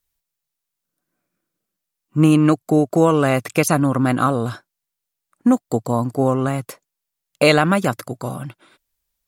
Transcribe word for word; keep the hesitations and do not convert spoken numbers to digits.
Niin nukkuu kuolleet kesänurmen alla. Nukkukoon kuolleet. Elämä jatkukoon.